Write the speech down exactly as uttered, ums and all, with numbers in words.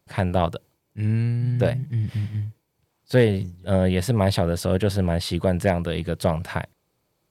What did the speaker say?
看到的。嗯，对，嗯嗯嗯，所以呃也是蛮小的时候就是蛮习惯这样的一个状态。